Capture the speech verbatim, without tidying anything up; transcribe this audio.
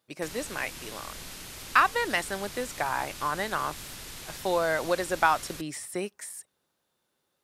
because this might be long. I've been messing with this guy on and off for what is about to be six